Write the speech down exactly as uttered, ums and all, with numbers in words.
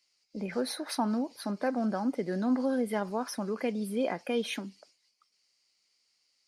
Les ressources en eau sont abondantes et de nombreux réservoirs sont localisés à Kaechon.